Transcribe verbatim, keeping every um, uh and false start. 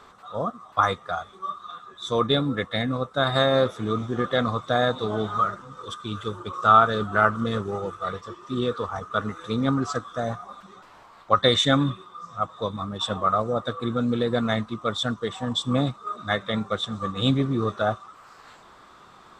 और बाइकार। Sodium retain होता है, फ्लूइड भी रिटेन होता है, तो वो उसकी जो मिक़दार है ब्लड में वो बढ़ सकती है, तो हाइपरनेट्रीमिया मिल सकता है। पोटेशियम आपको हमेशा बढ़ा हुआ तकरीबन मिलेगा नब्बे परसेंट पेशेंट्स में, टेन परसेंट में नहीं भी, भी होता है।